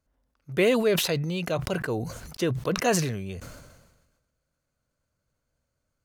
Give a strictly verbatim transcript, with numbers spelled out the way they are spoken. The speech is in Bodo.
बे वेबसाइटनि गाबफोरखौ जोबोद गाज्रि नुयो!